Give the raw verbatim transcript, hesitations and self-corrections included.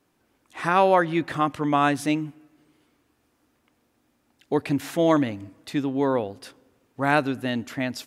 How are you compromising or conforming to the world rather than transforming?